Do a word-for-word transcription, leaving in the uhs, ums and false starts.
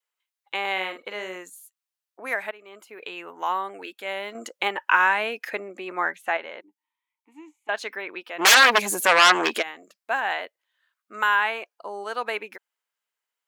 and it is, we are heading into a long weekend, and I couldn't be more excited. This is such a great weekend, not only because it's a long weekend, but my little baby girl